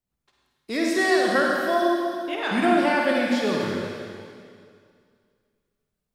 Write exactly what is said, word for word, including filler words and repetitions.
Is it hurtful? Yeah. You don't have any children.